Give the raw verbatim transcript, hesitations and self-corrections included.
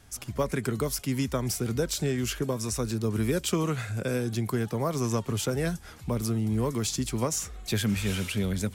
Patryk Rogowski, witam serdecznie, już chyba w zasadzie dobry wieczór. E, dziękuję Tomasz za zaproszenie, bardzo mi miło gościć u was. Cieszymy się, że przyjąłeś zaproszenie.